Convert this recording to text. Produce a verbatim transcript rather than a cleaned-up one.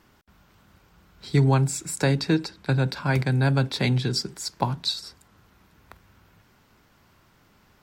He once stated that a tiger never changes its spots.